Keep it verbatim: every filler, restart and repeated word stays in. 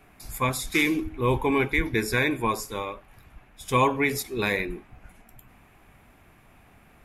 First steam locomotive design was the Stourbridge line.